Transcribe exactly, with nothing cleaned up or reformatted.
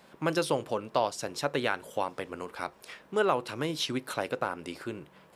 มันจะส่งผลต่อสัญชาตญาณความเป็นมนุษย์ครับเมื่อเราทำให้ชีวิตใครก็ตามดีขึ้น